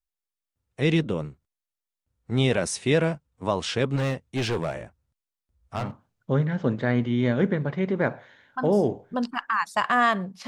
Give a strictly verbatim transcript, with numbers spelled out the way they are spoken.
Эридон. Нейросфера, волшебная и живая. อ๋อ А โอ้ยน่าสนใจดีอ่ะเอ้ยเป็นประเทศที่แบบ มัน โอ้ มันสะอาดสะอ้าน